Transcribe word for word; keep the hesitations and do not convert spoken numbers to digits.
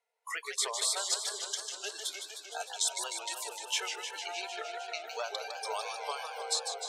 Crickets are sensitive to humidity and display different maturity behavior in wet and dry environments.